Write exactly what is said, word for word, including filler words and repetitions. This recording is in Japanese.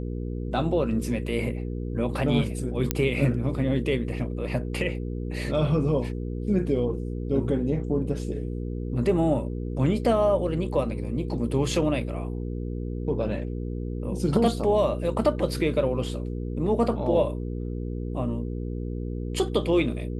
段ボールに詰めて廊下に置いて廊下に置いてみたいなことをやってなるほど、全てを廊下にね放り出して。でもモニター俺にこあるんだけどにこもどうしようもないから。そうだね。片っぽは片っぽは机から下ろした。もう片っぽはあのちょっと遠いのね。